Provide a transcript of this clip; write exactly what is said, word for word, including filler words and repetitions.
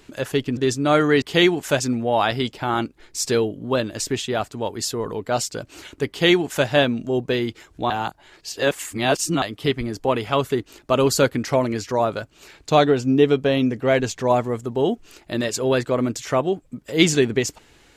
If he can, there's no re- key for him why he can't still win, especially after what we saw at Augusta. The key for him will be uh, if you know, it's not keeping his body healthy, but also controlling his driver. Tiger has never been the greatest driver of the ball, and that's always got him into trouble. Easily the best.